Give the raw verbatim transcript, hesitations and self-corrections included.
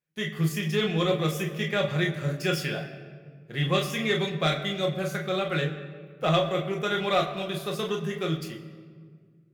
ଅତି ଖୁସି ଯେ ମୋର ପ୍ରଶିକ୍ଷିକା ଭାରି ଧୈର୍ଯ୍ୟଶୀଳା। ରିଭର୍ସିଂ ଏବଂ ପାର୍କିଂ ଅଭ୍ୟାସ କଲାବେଳେ ତାହା ପ୍ରକୃତରେ ମୋର ଆତ୍ମବିଶ୍ୱାସ ବୃଦ୍ଧି କରୁଛି।